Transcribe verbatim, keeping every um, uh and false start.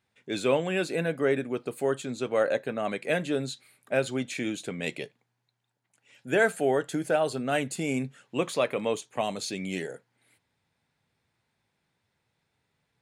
is only as integrated with the fortunes of our economic engines as we choose to make it. Therefore, two thousand nineteen looks like a most promising year.